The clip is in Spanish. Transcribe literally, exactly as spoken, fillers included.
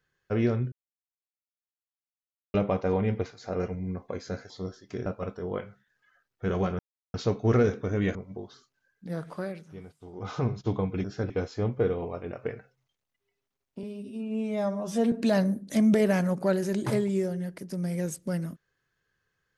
avión, la Patagonia empezás a ver unos paisajes, así que es la parte buena. Pero bueno, eso ocurre después de viajar en bus. De acuerdo. Tiene su, su complicación, pero vale la pena. Y, y digamos el plan en verano, ¿cuál es el, el idóneo que tú me digas? Bueno,